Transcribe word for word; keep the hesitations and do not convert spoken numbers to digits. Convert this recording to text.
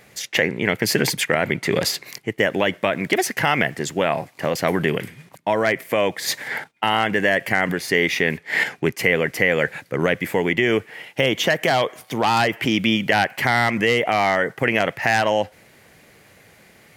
you know, consider subscribing to us. Hit that like button. Give us a comment as well. Tell us how we're doing. All right, folks, on to that conversation with Taylor Taylor. But right before we do, hey, check out thrive p b dot com. They are putting out a paddle